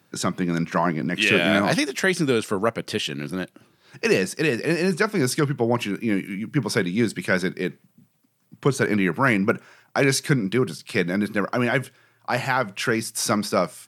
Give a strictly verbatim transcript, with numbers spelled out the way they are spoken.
something and then drawing it next yeah, to it. You know? I think the tracing though is for repetition, isn't it? It is. It is, and it's definitely a skill people want you to, you know, you, people say to use because it, it puts that into your brain. But I just couldn't do it as a kid, and I just never. I mean, I've I have traced some stuff